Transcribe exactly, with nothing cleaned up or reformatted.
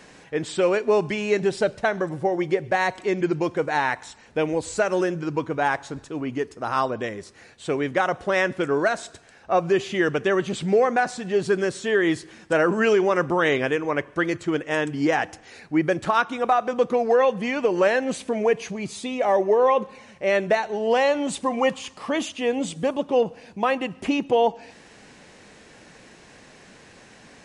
And so it will be into September before we get back into the book of Acts. Then we'll settle into the book of Acts until we get to the holidays. So we've got a plan for the rest of this year. But there were just more messages in this series that I really want to bring. I didn't want to bring it to an end yet. We've been talking about biblical worldview, the lens from which we see our world, and that lens from which Christians, biblical-minded people,